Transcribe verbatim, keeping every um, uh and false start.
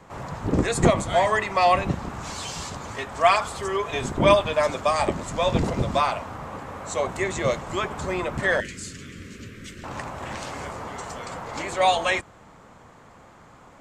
This comes already mounted. It drops through and is welded on the bottom. It's welded from the bottom. So it gives you a good, clean appearance. These are all laser.